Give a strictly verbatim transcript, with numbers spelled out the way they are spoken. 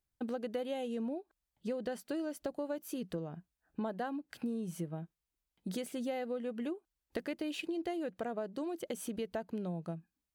Благодаря ему я удостоилась такого титула — мадам Князева. Если я его люблю, так это еще не дает права думать о себе так много.